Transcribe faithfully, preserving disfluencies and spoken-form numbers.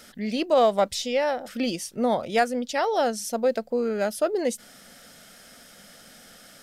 либо вообще флис. Но я замечала за собой такую особенность.